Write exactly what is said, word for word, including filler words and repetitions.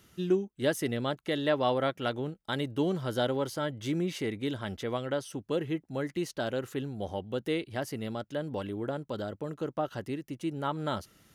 पिल्लू ह्या सिनेमांत केल्ल्या वावराक लागून आनी दोन हजार वर्सा जिमी शेरगिल हांचे वांगडा super hit multi starrer film Mohabbatein ह्या सिनेमांतल्यान बॉलिवूडांत पदार्पण करपा खातीर तिची नामना आसा.